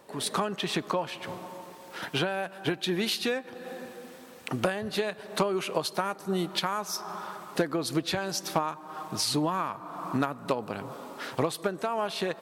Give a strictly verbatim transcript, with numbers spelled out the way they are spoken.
skończy się Kościół, że rzeczywiście będzie to już ostatni czas tego zwycięstwa zła nad dobrem. Rozpętała się